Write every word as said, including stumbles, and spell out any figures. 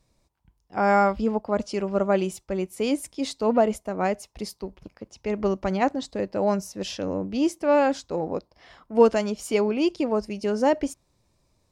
В его квартиру ворвались полицейские, чтобы арестовать преступника. Теперь было понятно, что это он совершил убийство, что вот, вот они все улики, вот видеозапись.